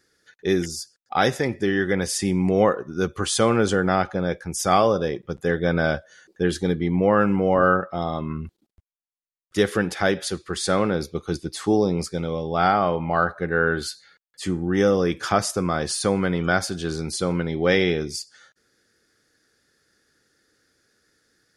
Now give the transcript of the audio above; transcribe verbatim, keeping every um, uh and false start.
is I think that you're going to see more. The personas are not going to consolidate, but they're going to. There's going to be more and more um, different types of personas because the tooling is going to allow marketers to really customize so many messages in so many ways.